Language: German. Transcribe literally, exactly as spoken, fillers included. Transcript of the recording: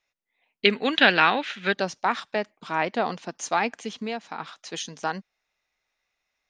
Im Unterlauf wird das Bachbett breiter und verzweigt sich mehrfach zwischen Sand